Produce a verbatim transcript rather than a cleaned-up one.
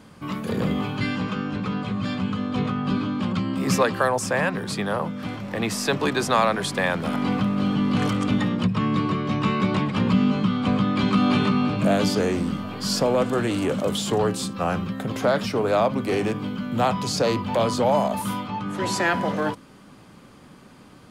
He's like Colonel Sanders, you know, and he simply does not understand that. As a celebrity of sorts, I'm contractually obligated not to say buzz off. Free sample, Bert.